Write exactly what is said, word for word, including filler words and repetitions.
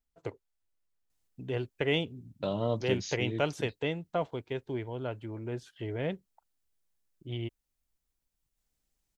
Del, tre Ah, del treinta al perfecto. setenta fue que tuvimos la Jules Rivet y